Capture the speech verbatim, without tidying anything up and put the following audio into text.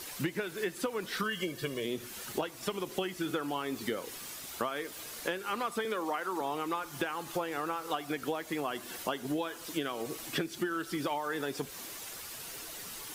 because it's so intriguing to me, like some of the places their minds go, right? And I'm not saying they're right or wrong. I'm not downplaying. I'm not like neglecting like like what, you know, conspiracies are or anything. So